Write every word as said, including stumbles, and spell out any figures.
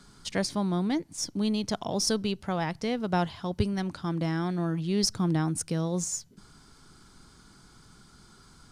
stressful moments, we need to also be proactive about helping them calm down or use calm down skills